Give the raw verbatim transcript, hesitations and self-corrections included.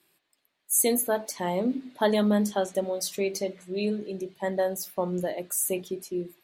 Since that time, Parliament has demonstrated real independence from the executive.